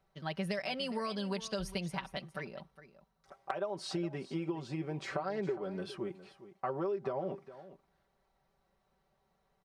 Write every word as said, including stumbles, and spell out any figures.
Like, is there any world in which those things happen for you? I don't see the Eagles even trying to win this week. I really don't.